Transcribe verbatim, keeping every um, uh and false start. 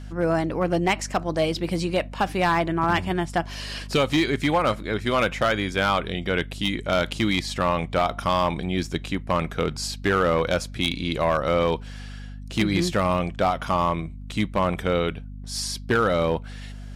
ruined, or the next couple days because you get puffy eyed and all that kind of stuff. So if you if you want to if you want to try these out, and you go to Q, uh, Q E strong dot com and use the coupon code Spero, S P E R O, Q E strong dot com, coupon code Spero.